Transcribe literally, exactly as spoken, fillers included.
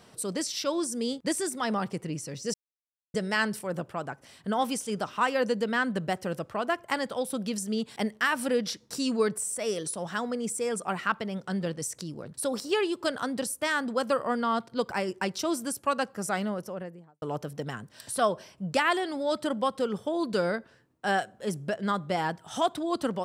So this shows me, this is my market research. This demand for the product. And obviously the higher the demand, the better the product. And it also gives me an average keyword sale. So how many sales are happening under this keyword. So here you can understand whether or not, look, I, I chose this product because I know it's already has a lot of demand. So gallon water bottle holder uh, is b not bad. Hot water bottle.